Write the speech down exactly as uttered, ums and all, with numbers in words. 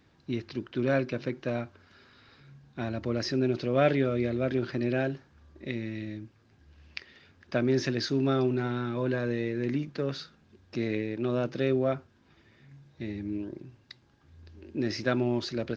y estructural que afecta a la población de nuestro barrio y al barrio en general. Eh, también se le suma una ola de delitos que no da tregua. Eh, necesitamos la